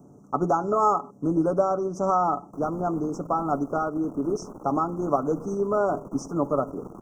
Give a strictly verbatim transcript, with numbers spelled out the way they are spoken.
අපි දන්නවා මේ නිලධාරීන් සහ යම් යම් දේශපාලන අධිකාරියේ පිරිස් තමන්ගේ වගකීම ඉෂ්ට නොකර කියලා.